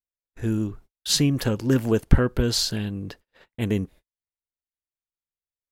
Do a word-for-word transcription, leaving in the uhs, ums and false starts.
who seem to live with purpose and and in